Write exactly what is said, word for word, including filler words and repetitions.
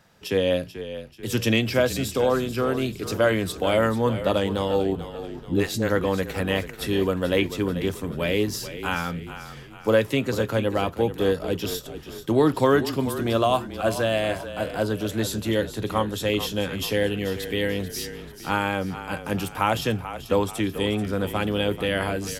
It's such an interesting story and journey. It's a very inspiring one that I know listeners are going to connect to and relate to in different ways. Um, but I think as I kind of wrap up, the I just the word courage comes to me a lot as uh, as I just listened to your to the conversation and shared in your experience, um, and just passion. Those two things. And if anyone out there has